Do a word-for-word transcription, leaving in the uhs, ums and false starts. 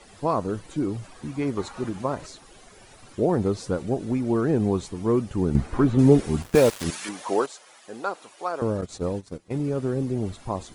Father, too, he gave us good advice. Warned us that what we were in was the road to imprisonment or death in due course, and not to flatter ourselves that any other ending was possible.